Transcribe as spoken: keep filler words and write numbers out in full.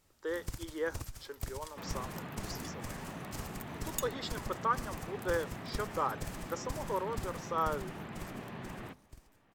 де і є чемпіоном саме у сезоні. Тут логічним питанням буде, що далі. Для самого Роджерса